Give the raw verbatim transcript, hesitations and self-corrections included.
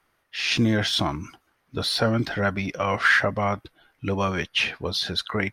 Schneerson, the seventh Rebbe of Chabad Lubavitch, was his great-grandfather.